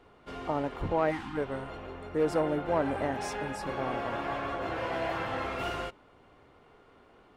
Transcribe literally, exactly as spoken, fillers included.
On a quiet river, there's only one S in survival.